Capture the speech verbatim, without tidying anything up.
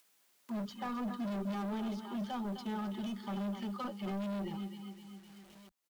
Gutxiago turi dagoen hizkuntza gutxiago turik jarraitzeko helbide da.